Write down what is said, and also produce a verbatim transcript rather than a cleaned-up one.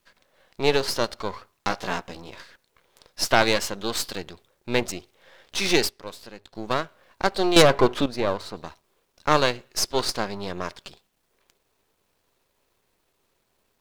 nedostatkoch a trápeniach. Stavia sa do stredu, medzi, čiže sprostredkúva, a to nie ako cudzia osoba, ale z postavenia matky.